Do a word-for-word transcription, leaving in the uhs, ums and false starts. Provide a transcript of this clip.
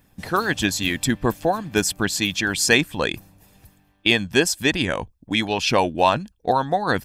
encourages you to perform this procedure safely. In this video, we will show one or more of